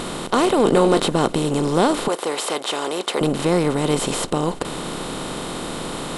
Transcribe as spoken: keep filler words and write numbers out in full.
I don't know much about being in love with her, said Johnny, turning very red as he spoke.